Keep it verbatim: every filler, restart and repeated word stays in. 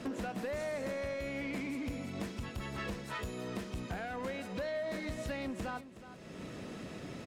a day. Every day seems a